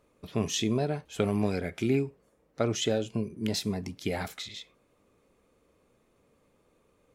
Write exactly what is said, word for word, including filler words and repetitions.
σήμερα στο νομό Ηρακλείου παρουσιάζουν μια σημαντική αύξηση.